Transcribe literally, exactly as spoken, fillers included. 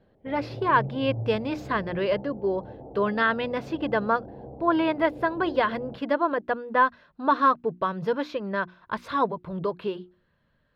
ꯔꯁꯤꯌꯥꯒꯤ tennis ꯁꯥꯟꯅꯔꯣꯏ ꯑꯗꯨꯕꯨ tournament ꯑꯁꯤꯒꯤꯗꯃꯛ ꯄꯣꯂꯦꯟꯗ ꯆꯪꯕ ꯌꯥꯍꯟꯈꯤꯗꯕ ꯃꯇꯝꯗ ꯃꯍꯥꯛꯄꯨ ꯄꯥꯝꯖꯕꯁꯤꯡꯅ ꯑꯁꯥꯎꯕ ꯐꯣꯡꯗꯣꯛꯈꯤ ꯫